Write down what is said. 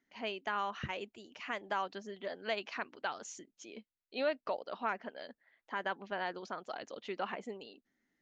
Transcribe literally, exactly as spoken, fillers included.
可以到海底看到就是人类看不到的世界。因为狗的话，可能它大部分在路上走来走去，都还是你